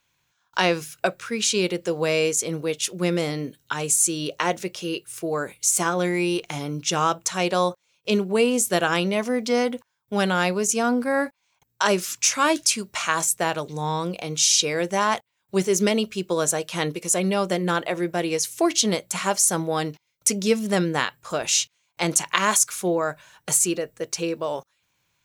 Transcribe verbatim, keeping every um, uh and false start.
I've appreciated the ways in which women I see advocate for salary and job title in ways that I never did when I was younger. I've tried to pass that along and share that with as many people as I can, because I know that not everybody is fortunate to have someone to give them that push and to ask for a seat at the table.